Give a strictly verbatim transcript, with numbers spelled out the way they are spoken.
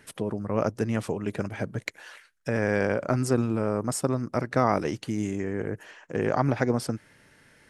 فطار ومروقة الدنيا، فأقول لك أنا بحبك. آه، أنزل آه، مثلا أرجع ألاقيكي آه، آه، عاملة حاجة مثلا